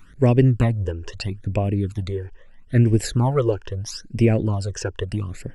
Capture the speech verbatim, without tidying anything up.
Robin begged them to take the body of the deer, and with small reluctance, the outlaws accepted the offer.